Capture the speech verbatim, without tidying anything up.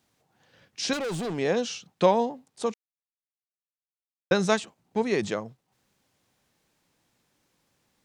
Czy rozumiesz to, co ten zaś powiedział?